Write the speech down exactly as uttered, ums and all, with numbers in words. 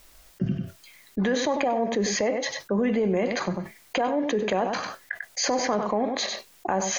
deux cent quarante-sept rue des Maîtres, quarante-quatre, cent cinquante à